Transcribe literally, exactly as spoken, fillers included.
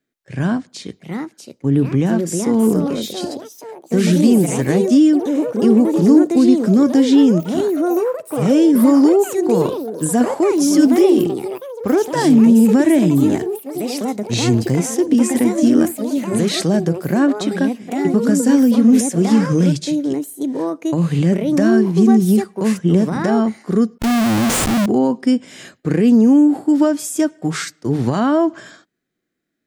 Кравчик, Кравчик полюбляв солодощі. Тож він зрадів і гукнув у вікно до жінки: «Гей, голубко, заходь сюди, продай мені варення». Жінка й собі зраділа, зайшла до Кравчика і показала йому свої глечики. Оглядав він їх, оглядав, крутив усі боки, принюхувався, куштував,